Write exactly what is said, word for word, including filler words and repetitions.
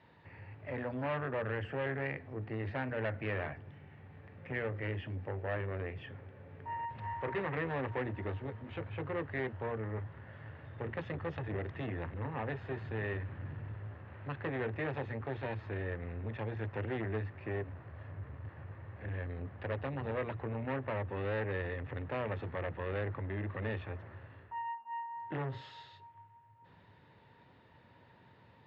El humor lo resuelve utilizando la piedad. Creo que es un poco algo de eso. ¿Por qué nos reímos de los políticos? Yo, yo creo que por porque hacen cosas divertidas, ¿no? A veces, eh, más que divertidas, hacen cosas eh, muchas veces terribles que eh, tratamos de verlas con humor para poder eh, enfrentarlas o para poder convivir con ellas. Los